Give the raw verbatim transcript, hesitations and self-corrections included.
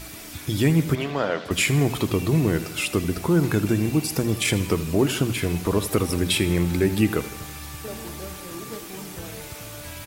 Я не понимаю, почему кто-то думает, что биткоин когда-нибудь станет чем-то большим, чем просто развлечением для гиков.